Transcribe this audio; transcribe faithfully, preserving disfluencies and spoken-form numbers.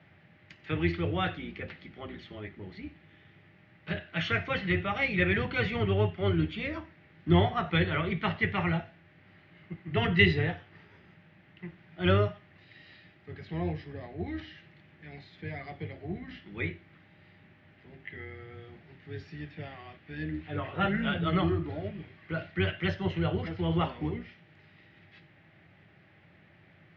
Fabrice Leroy qui, qui prendait le son avec moi aussi. À chaque fois c'était pareil, il avait l'occasion de reprendre le tiers. Non, rappel, alors il partait par là, dans le désert. Alors donc à ce moment-là on joue la rouge, et on se fait un rappel rouge. Oui. Donc euh, on peut essayer de faire un rappel. Alors, rap, une, ah, non, non. Deux bandes. Pla, pla, placement sur la rouge pour avoir quoi? Rouge.